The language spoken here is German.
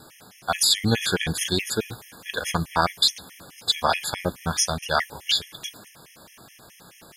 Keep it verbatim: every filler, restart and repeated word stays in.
als Sühne für den Frevel, der vom Papst zweifach nach Santiago schickt.